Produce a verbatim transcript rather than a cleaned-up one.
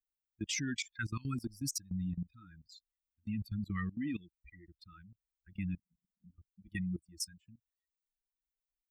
The church has always existed in the end times. The end times are a real period of time, again, beginning with the ascension.